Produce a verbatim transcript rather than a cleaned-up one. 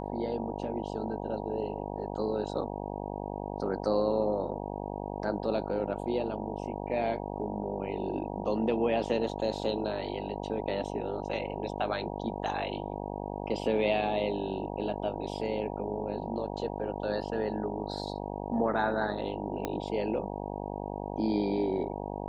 y hay mucha visión detrás de, de todo eso, sobre todo tanto la coreografía, la música, como el dónde voy a hacer esta escena y el hecho de que haya sido, no sé, en esta banquita y que se vea el, el atardecer, como es noche, pero todavía se ve luz morada en el cielo. Y